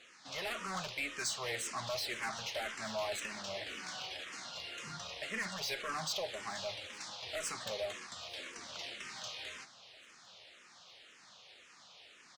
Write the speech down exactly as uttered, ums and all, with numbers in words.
You're not going to beat this race unless you have the track memorized anyway. I hit every zipper and I'm still behind him. That's okay though.